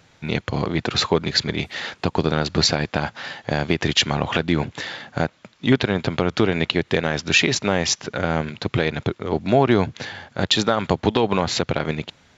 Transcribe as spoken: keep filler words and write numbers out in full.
po vetroshodnih smeri, tako da nas bo vsaj ta vetrič malo hladil. Jutranje temperature nekje od enajst do šestnajst, topleje ob morju, čez dan pa podobno, se pravi nekje